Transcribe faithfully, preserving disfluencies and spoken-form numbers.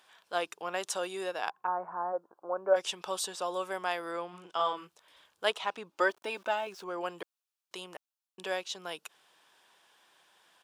Like, when I tell you that I had One Direction posters all over my room, um, like, happy birthday bags were One Direction themed. One Direction, like,